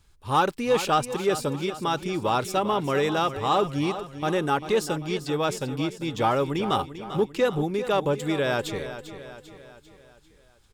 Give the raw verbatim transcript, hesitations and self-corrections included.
ભારતીય શાસ્ત્રીય સંગીતમાંથી વારસામાં મળેલા ભાવગીત અને નાટ્ય સંગીત જેવા સંગીતની જાળવણીમાં મુખ્ય ભૂમિકા ભજવી રહ્યા છે.